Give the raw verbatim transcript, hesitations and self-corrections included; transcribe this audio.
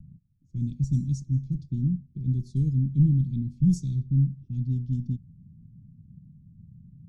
Seine S M S an Katrin beendet Sören immer mit einem vielsagenden H D G D.